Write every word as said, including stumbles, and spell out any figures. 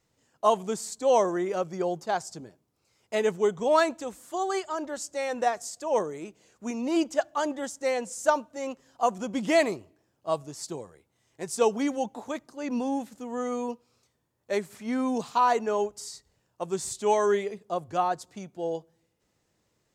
of the story of the Old Testament. And if we're going to fully understand that story, we need to understand something of the beginning of the story. And so we will quickly move through a few high notes of the story of God's people